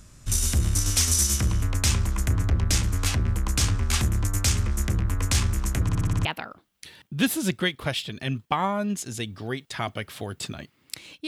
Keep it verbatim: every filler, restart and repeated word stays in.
Together. This is a great question, and bonds is a great topic for tonight.